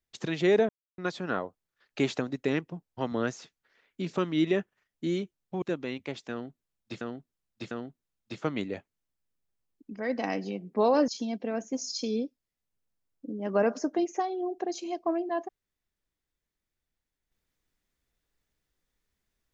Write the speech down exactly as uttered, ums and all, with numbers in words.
estrangeira ou nacional, questão de tempo, romance e família, e por também questão de, de, de família. Verdade. Boa tinha para eu assistir. E agora eu preciso pensar em um para te recomendar também.